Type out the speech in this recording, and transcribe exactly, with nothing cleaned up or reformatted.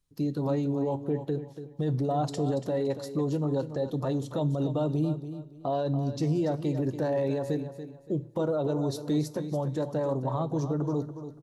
है तो भाई वो रॉकेट में ब्लास्ट हो जाता है, एक्सप्लोजन हो जाता है, तो भाई उसका मलबा भी आ, नीचे ही आके गिरता है, या फिर ऊपर अगर वो स्पेस तक पहुंच जाता है और वहां कुछ गड़बड़